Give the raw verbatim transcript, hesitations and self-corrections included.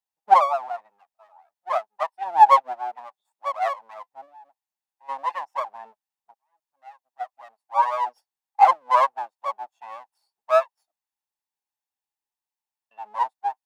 Well, I like it. Yeah, that's the only way we're really going to split out, in my opinion. And like I said, when the Rams come out with top ten Suarez, I love those double chants, but the most book